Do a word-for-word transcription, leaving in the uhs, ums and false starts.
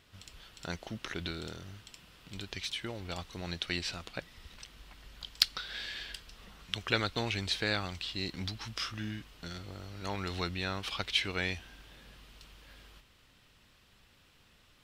un couple de, de textures. On verra comment nettoyer ça après. Donc là maintenant j'ai une sphère hein, qui est beaucoup plus, euh, là on le voit bien, fracturée.